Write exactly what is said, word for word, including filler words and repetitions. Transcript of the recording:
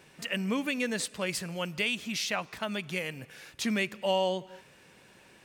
and moving in this place, and one day he shall come again to make all